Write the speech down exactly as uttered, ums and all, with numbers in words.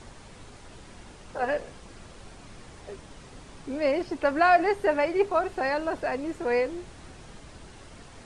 ماشي، طب لا لسه باقي لي فرصة، يلا اسألني سؤال.